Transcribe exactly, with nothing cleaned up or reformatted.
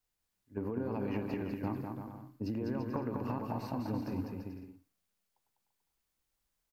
Le voleur avait jeté le pain, mais il y avait encore le bras ensanglanté.